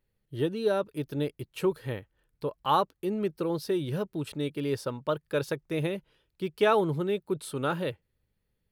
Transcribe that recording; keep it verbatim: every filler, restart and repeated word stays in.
यदि आप इतने इच्छुक हैं, तो आप इन मित्रों से यह पूछने के लिए संपर्क कर सकते हैं कि क्या उन्होंने कुछ सुना है।